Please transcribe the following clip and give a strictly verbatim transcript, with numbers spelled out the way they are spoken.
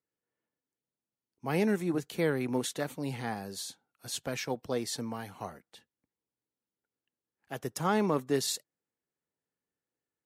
My interview with Carrie most definitely has a special place in my heart. At the time of this